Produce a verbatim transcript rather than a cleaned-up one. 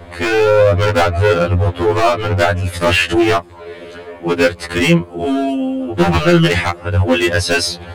كمبعد الموتورة من بعد الفرش شوية ودرت كريم وضربة المليحة. هذا هو اللي اساس